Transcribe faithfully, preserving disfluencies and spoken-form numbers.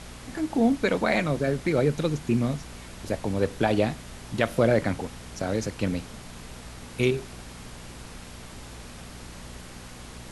Cancún, pero bueno, o sea, digo, hay otros destinos, o sea, como de playa, ya fuera de Cancún, ¿sabes? Aquí en México. Eh,